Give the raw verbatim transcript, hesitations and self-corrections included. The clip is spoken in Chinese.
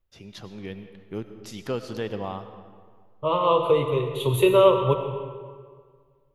请成员有几个之类的吗？啊，可以可以。首先呢，我